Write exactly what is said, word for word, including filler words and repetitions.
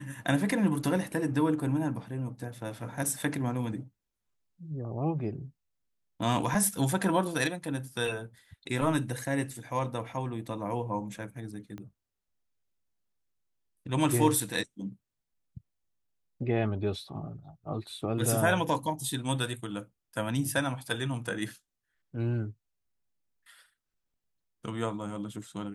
انا فاكر ان البرتغال احتلت دول وكان منها البحرين وبتاع، ف- فحاسس فاكر المعلومه دي. يا راجل. اه، وحاسس وفاكر برضه تقريبا كانت آه، ايران اتدخلت في الحوار ده وحاولوا يطلعوها ومش عارف حاجه زي كده، اللي هم جامد. الفرس تقريبا. جامد يا اسطى، أنا قلت السؤال بس فعلا ده. ما توقعتش المده دي كلها ثمانين سنه محتلينهم تقريبا. امم طب يلا يلا شوف سؤال.